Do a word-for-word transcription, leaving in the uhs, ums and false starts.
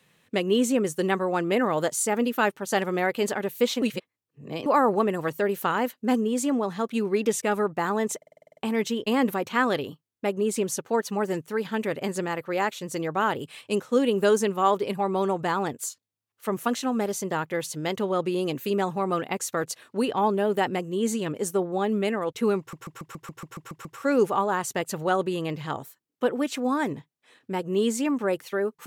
Magnesium is the number one mineral that seventy-five percent of Americans are deficient in. If you are a woman over thirty-five, magnesium will help you rediscover balance, energy, and vitality. Magnesium supports more than three hundred enzymatic reactions in your body, including those involved in hormonal balance. From functional medicine doctors to mental well-being and female hormone experts, we all know that magnesium is the one mineral to improve all aspects of well-being and health. But which one? Magnesium Breakthrough